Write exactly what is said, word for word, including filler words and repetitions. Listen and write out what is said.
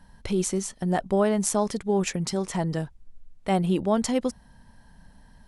pieces and let boil in salted water until tender. Then heat one tablespoon